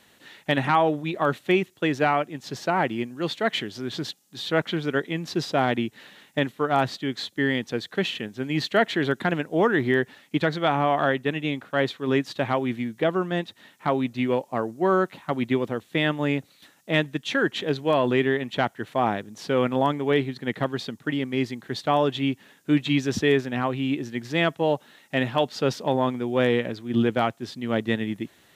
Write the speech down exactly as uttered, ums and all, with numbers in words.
and how we our faith plays out in society, in real structures. There's just structures that are in society and for us to experience as Christians. And these structures are kind of in order here. He talks about how our identity in Christ relates to how we view government, how we do our work, how we deal with our family, and the church as well later in chapter five. And so, and along the way, he's going to cover some pretty amazing Christology, who Jesus is and how he is an example, and it helps us along the way as we live out this new identity that